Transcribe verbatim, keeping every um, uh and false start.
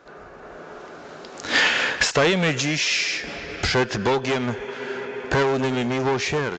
Stajemy dziś przed Bogiem pełnym miłosierdzia.